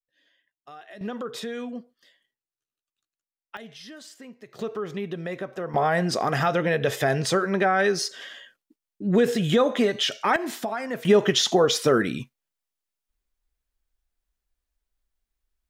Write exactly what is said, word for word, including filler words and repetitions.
Uh, at number two, I just think the Clippers need to make up their minds on how they're going to defend certain guys. With Jokic, I'm fine if Jokic scores thirty.